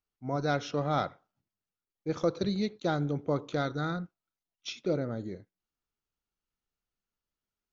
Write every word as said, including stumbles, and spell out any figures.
مادر شوهر به خاطر یک گندم پاک کردن چی داره مگه؟